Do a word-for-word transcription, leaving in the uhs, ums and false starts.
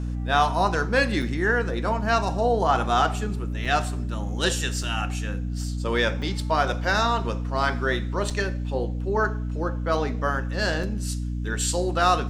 Now, on their menu here, they don't have a whole lot of options, but they have some delicious options. So we have meats by the pound with prime grade brisket, pulled pork, pork belly burnt ends. They're sold out of